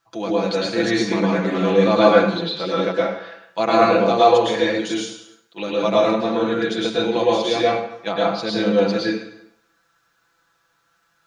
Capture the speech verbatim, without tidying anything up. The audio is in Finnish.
puhutaan tästä riskimarkkinoiden kaventumisesta, eli parhainen talouskehitys tulee parantamaan yritysten tuloksia ja sen myötä sitten